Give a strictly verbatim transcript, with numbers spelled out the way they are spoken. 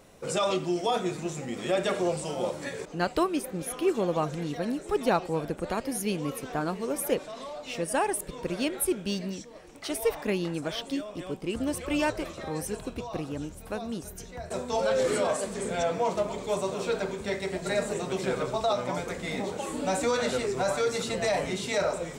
Взяли до уваги і зрозуміли. Я дякую вам за увагу. Натомість міський голова Гнівані подякував депутату з Вінниці та наголосив, що зараз підприємці бідні, часи в країні важкі і потрібно сприяти розвитку підприємництва в місті. Тому що можна будь-кого задушити, будь-яке підприємство задушити податками такі. На сьогоднішній, на сьогоднішній день, і ще раз,